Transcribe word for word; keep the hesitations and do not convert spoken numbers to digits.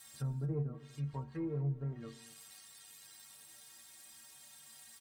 sombrero y posee un velo.